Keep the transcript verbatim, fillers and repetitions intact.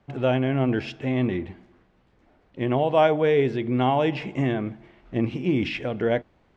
to thine own understanding. In all thy ways acknowledge him, and he shall direct